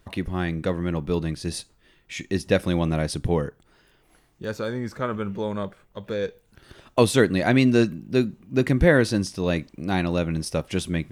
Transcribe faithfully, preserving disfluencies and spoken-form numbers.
occupying governmental buildings is is definitely one that I support. Yes, I think it's kind of been blown up a bit. Oh, certainly. I mean, the, the, the comparisons to like nine eleven and stuff just make